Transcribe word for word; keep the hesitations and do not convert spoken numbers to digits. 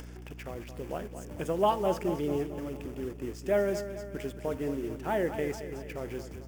to charge the lights. It's a lot less convenient than what you can do with the Asteras, which is plug in the entire case as it charges